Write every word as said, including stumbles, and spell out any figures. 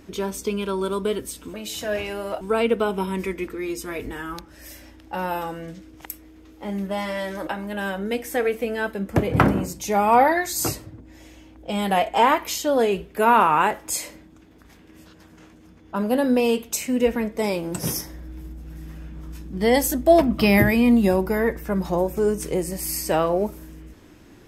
adjusting it a little bit. It's, let me show you, right above one hundred degrees right now. Um, and then I'm gonna mix everything up and put it in these jars. And I actually got, I'm gonna make two different things. This Bulgarian yogurt from Whole Foods is so